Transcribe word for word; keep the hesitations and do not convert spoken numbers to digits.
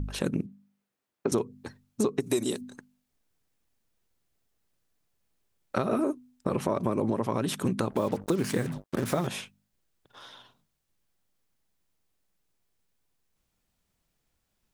عشان ازق زق الدنيا. اه رفع، ما لو ما رفعليش كنت هبقى بطبخ يعني، ما ينفعش.